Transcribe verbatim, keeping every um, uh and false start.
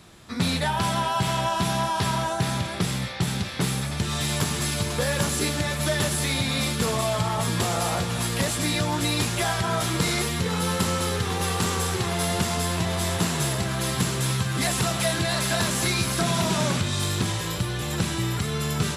Mira, pero si necesito amar, que es mi única ambición, y es lo que necesito.